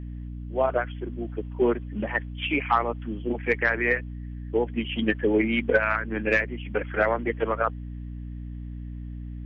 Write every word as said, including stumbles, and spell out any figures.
وا باشتر بوو کە کورد لە هەرچی حاڵەت و زۆفێکا بێ بۆ وەفتێکی نەتەوەیی بە نوێنەرایەتێکی بەرفراوان بێتە بەغا